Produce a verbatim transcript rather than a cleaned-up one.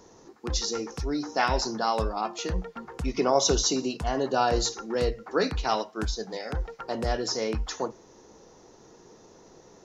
which is a three thousand dollar option. You can also see the anodized red brake calipers in there, and that is a twenty